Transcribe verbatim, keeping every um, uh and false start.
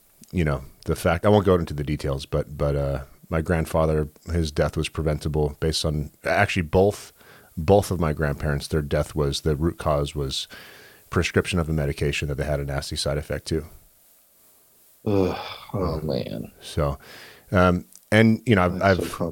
you know, the fact, I won't go into the details, but, but, uh, my grandfather, his death was preventable based on, actually both, both of my grandparents, their death was, the root cause was prescription of a medication that they had a nasty side effect to. Ugh, oh um, man. So, um, and you know, I've, I've, so